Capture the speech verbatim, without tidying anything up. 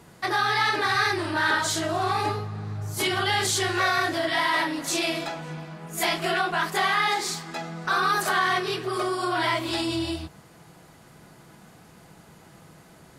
Dans la main, nous marcherons sur le chemin de l'amitié, celle que l'on partage entre amis pour la vie.